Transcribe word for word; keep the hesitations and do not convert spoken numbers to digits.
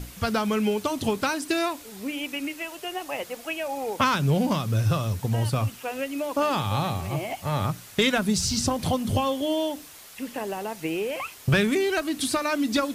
Madame, le montant trop tard, cette heure? Oui, mais je vais vous donner un moyen, débrouillez-vous. Ah non, ah, ben, euh, comment ça? Ah, ah, ah, ah. Et il avait six cent trente-trois euros. Tout ça là, l'avait? Ben oui, il avait tout ça là, midi à